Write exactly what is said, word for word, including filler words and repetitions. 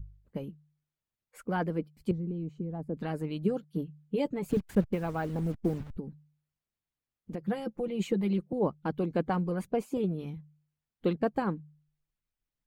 складывать в тяжелеющие раз от раза ведерки и относить к сортировальному пункту. До края поля еще далеко, а только там было спасение. Только там.